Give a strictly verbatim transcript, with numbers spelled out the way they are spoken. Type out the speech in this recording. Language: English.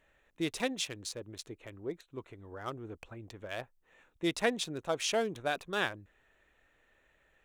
"The attention," said Mister Kenwigs, looking around with a plaintive air, "the attention that I've shown to that man."